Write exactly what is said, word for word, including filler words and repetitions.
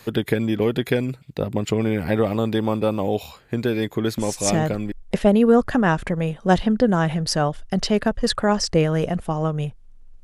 Leute kennen, die Leute kennen. Da hat man schon den einen oder anderen, den man dann auch hinter den Kulissen mal fragen kann. Wie If any will come after me, let him deny himself and take up his cross daily and follow me.